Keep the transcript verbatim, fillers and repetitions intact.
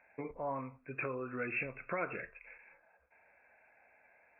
on the total duration of the project.